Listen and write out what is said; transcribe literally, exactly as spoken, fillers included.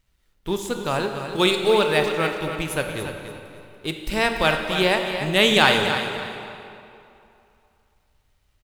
तुस कल कोई होर रेस्टोरेंट तुप्पी सकदे हो, इत्थै परतियै नेईं आएओ।